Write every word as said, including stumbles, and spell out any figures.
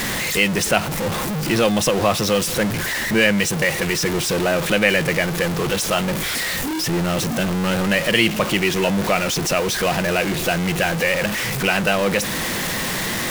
entistä isommassa uhassa se on sitten myöhemmissä tehtävissä, kun siellä ei ole leveleitäkään nyt entuudestaan, niin siinä on sitten semmoinen riippakivi sulla mukana, jos et saa uskalla hänellä yhtään mitään tehdä. Kyllähän tämä oikeasti